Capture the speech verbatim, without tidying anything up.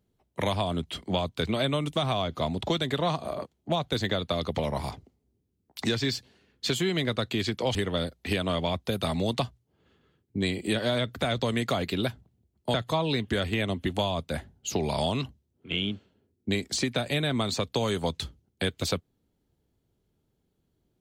rahaa nyt vaatteisiin. No en ole nyt vähän aikaa, mutta kuitenkin rah- vaatteisiin käytetään aika paljon rahaa. Ja siis se syy, minkä takia sit on hirveän hienoja vaatteita ja muuta, niin, ja, ja, ja tämä toimii kaikille. Mitä kalliimpi ja hienompi vaate sulla on, niin. niin sitä enemmän sä toivot, että sä